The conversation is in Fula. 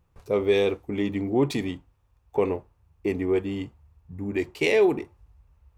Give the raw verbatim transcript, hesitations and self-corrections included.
tawere ko leydi gotiri kono endi waɗi duuɗe kewɗe